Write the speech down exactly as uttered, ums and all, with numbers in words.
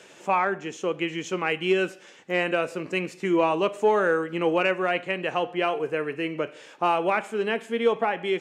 far, just so it gives you some ideas and uh, some things to uh, look for, or, you know, whatever I can to help you out with everything. But uh, watch for the next video. Probably be